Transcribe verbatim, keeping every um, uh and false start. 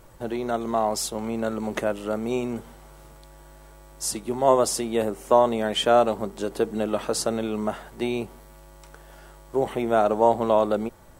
المطهرين المعصومين المكرمين سيما وصيه الثاني عشر حجة ابن الحسن المهدي روحي وأرواح العالمين